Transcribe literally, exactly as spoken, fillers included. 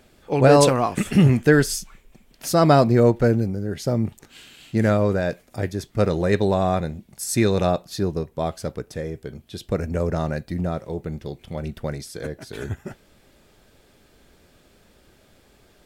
All well, bets are off. There's some out in the open, and then there's some, you know, that I just put a label on and seal it up, seal the box up with tape, and just put a note on it. Do not open till twenty twenty-six. Or